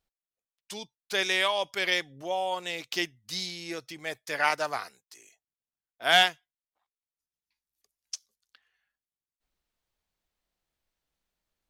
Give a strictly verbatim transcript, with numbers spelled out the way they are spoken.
tutte le opere buone che Dio ti metterà davanti. Eh?